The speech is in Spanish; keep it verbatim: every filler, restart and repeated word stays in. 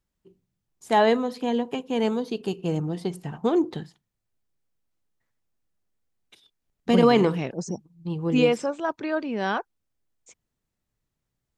Sabemos qué es lo que queremos y que queremos estar juntos. Pero Bueno, bueno, mujer, o sea, mi si Julis, esa es la prioridad,